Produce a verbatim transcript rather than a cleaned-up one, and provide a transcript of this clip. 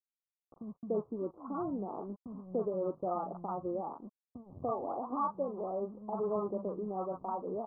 So she would time them so they would go out at five a.m. But what happened was everyone would get their emails at five a.m.